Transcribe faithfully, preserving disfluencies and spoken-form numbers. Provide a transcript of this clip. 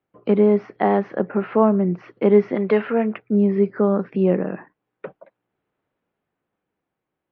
It is as a performance, it is indifferent musical theatre.